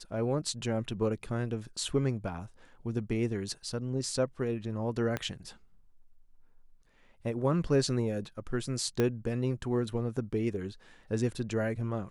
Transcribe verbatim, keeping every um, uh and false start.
I once dreamt about a kind of swimming bath where the bathers suddenly separated in all directions. At one place on the edge, a person stood bending towards one of the bathers as if to drag him out.